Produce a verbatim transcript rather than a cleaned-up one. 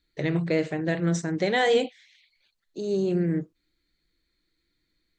tenemos que defendernos ante nadie. Y,